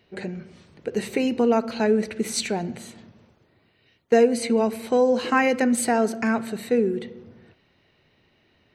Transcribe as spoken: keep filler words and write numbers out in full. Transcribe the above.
but the feeble are clothed with strength. Those who are full hire themselves out for food,